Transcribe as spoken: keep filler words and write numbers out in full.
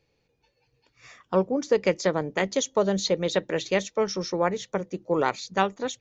Alguns d'aquests avantatges poden ser més apreciats pels usuaris particulars; d'altres,